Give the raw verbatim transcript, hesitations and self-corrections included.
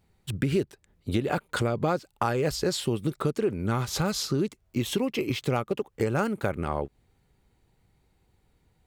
بہتھ ییٚلہ اکھ خلاباز آیی ایس ایس سوزنہٕ خٲطرٕ ناساہس سۭتۍ اسرو چہ اشتراکاتک اعلان کرنہٕ آو۔